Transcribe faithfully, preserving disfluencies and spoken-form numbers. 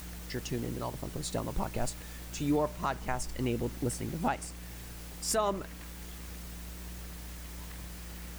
TuneIn, and all the fun places to download podcasts to your podcast-enabled listening device. Some